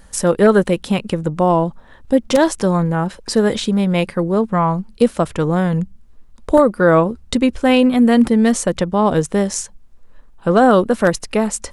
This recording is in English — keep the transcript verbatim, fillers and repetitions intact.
so ill that they can't give the ball, but just ill enough so that she may make her will wrong if left alone. Poor girl, to be playing and then to miss such a ball as this. Hello, the first guest.